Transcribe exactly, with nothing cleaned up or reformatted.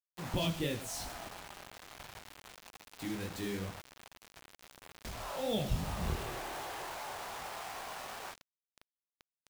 Buckets. Do the do. Oh.